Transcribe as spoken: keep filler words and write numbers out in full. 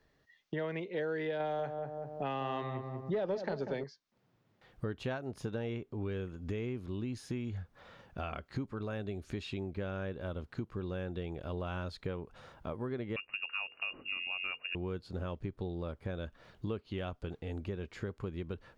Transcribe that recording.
you know, in the area. Um, yeah, those kinds of things. We're chatting today with Dave Lisi, uh, Cooper Landing fishing guide out of Cooper Landing, Alaska. Uh, we're going to get the woods and how people uh, kind of look you up and, and get a trip with you. But